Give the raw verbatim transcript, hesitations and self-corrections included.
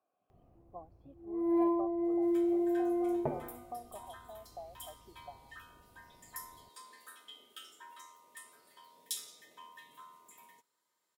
黃師傅去過扶林半山灣道幫個學生仔睇鐵打。